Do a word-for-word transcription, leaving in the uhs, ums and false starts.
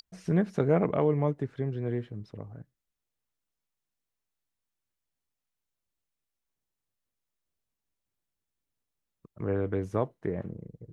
بس نفسي اجرب اول مالتي فريم جنريشن بصراحه يعني. ب- بالظبط يعني.